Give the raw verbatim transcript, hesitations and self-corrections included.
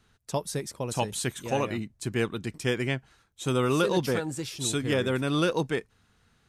top six quality, top six quality yeah, yeah. to be able to dictate the game. So they're a little bit transitional. So period. yeah, they're in a little bit